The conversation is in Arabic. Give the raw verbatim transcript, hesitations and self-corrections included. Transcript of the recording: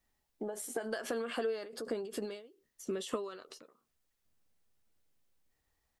بس صدق فيلم حلو، يا ريته كان جه في دماغي، بس مش هو لا بصراحة.